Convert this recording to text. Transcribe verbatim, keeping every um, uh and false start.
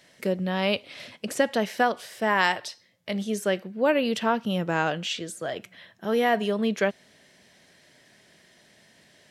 good night. Except I felt fat. And he's like, what are you talking about? And she's like, oh yeah, the only dress